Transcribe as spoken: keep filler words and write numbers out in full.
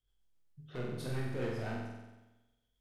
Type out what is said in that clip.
Suena, suena interesante.